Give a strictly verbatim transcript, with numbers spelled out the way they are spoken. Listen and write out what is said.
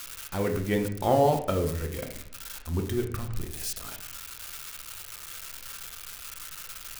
I would begin all over again and would do it properly this time.